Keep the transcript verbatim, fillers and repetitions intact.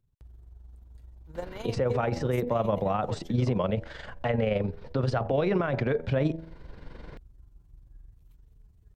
You self-isolate, blah blah blah. It was easy money. And um, there was a boy in my group, right?